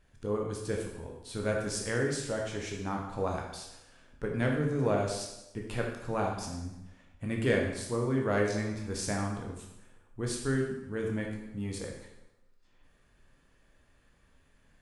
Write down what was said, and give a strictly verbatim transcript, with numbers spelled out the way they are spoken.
though it was difficult, so that this airy structure should not collapse. But nevertheless, it kept collapsing, and again slowly rising to the sound of whispered rhythmic music.